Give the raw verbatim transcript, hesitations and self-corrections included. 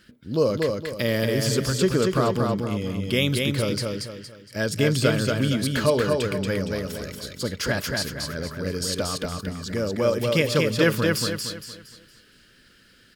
look, look and, and this is a particular, a particular problem, problem in games, games because, because as game designers, designers we use we color, color to convey a lot of things. It's like a traffic signal, right? Like red is stop, stop, green is go. Well, if you can't tell the difference,